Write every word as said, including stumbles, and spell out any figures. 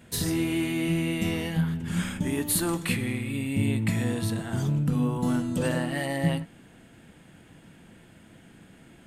See, it's okay, 'cause I'm going back.